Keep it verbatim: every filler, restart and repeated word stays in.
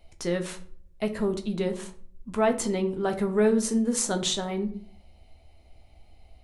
"Edith," echoed Edith, brightening like a rose in the sunshine.